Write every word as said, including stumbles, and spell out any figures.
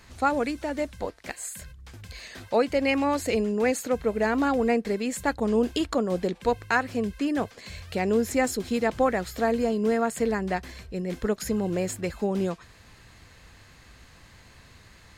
favorita de podcast. Hoy tenemos en nuestro programa una entrevista con un ícono del pop argentino que anuncia su gira por Australia y Nueva Zelanda en el próximo mes de junio.